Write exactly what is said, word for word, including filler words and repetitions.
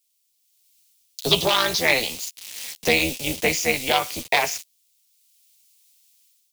LeBron James. They you, they said y'all keep asking